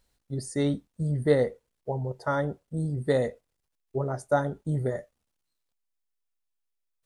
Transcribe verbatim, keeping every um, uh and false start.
you say hiver. One more time, hiver. One last time, hiver.